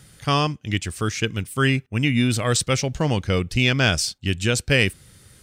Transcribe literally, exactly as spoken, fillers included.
dot com and get your first shipment free when you use our special promo code T M S. You just pay